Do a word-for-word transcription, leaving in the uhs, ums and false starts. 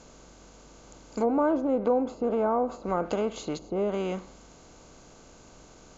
бумажный дом сериал смотреть все серии